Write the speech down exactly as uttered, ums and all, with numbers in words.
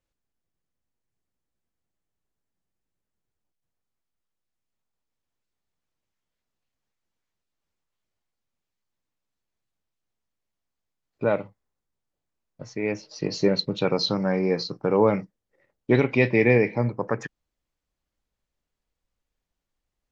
Claro, así es, sí, sí, tienes mucha razón ahí eso, pero bueno, yo creo que ya te iré dejando, papá.